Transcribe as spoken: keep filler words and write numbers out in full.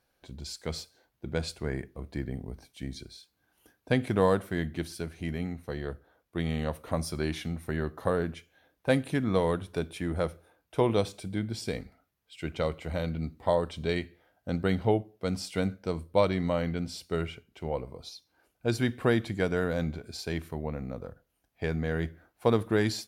to discuss the best way of dealing with Jesus. Thank you, Lord, for your gifts of healing, for your bringing of consolation, for your courage. Thank you, Lord, that you have told us to do the same. Stretch out your hand in power today and bring hope and strength of body, mind, and spirit to all of us, as we pray together and say for one another. Hail Mary, full of grace,